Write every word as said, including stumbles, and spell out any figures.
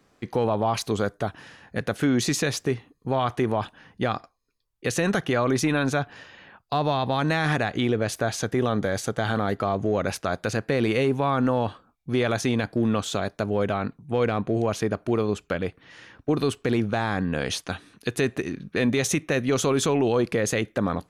kova vastus, että, että fyysisesti vaativa ja, ja sen takia oli sinänsä avaavaa nähdä Ilves tässä tilanteessa tähän aikaan vuodesta, että se peli ei vaan ole vielä siinä kunnossa, että voidaan, voidaan puhua siitä pudotuspeli, pudotuspelin väännöistä. Et se, en tiedä sitten, että jos olisi ollut oikea seitsemän